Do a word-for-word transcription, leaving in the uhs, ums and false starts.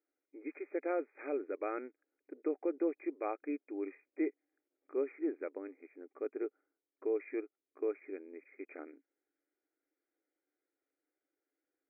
یہِ چھِ سٮ۪ٹھاہ سہل زبان تہٕ دۄہ کھۄتہٕ دۄہ چھِ باقٕے ٹوٗرِسٹ تہِ کٲشرِ زبٲنۍ ہیٚچھنہٕ خٲطرٕ کٲشُر کٲشرٮ۪ن نِش ہیٚچھان